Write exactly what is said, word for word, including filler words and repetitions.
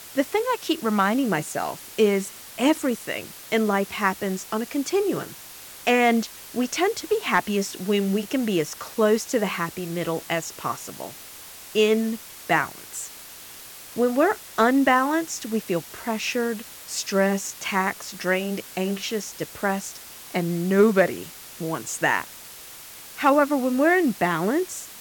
The thing I keep reminding myself is everything in life happens on a continuum. And we tend to be happiest when we can be as close to the happy middle as possible, in balance. When we're unbalanced, we feel pressured, stressed, taxed, drained, anxious, depressed, and nobody wants that. However, when we're in balance,